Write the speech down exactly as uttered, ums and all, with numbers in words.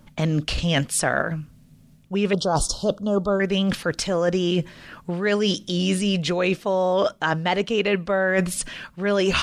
and cancer. We've addressed hypnobirthing, fertility, really easy, joyful, uh, medicated births, really